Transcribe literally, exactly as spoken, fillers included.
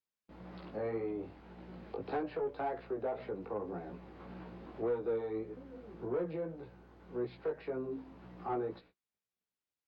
a potential tax reduction program with a rigid restriction on ex